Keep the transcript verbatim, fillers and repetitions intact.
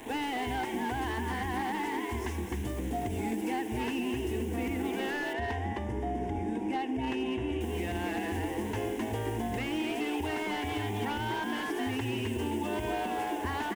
When up my eyes, you got me to build, you got me to guide. Baby, when you promised me the world,